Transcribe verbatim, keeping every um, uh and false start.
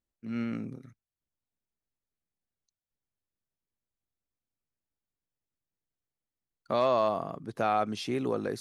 إمم. اه، بتاع ميشيل ولا